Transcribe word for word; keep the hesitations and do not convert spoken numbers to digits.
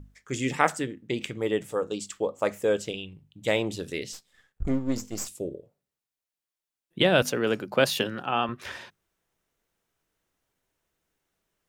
because you'd have to be committed for at least what, like thirteen games of this. Who is this for? Yeah, that's a really good question. Um,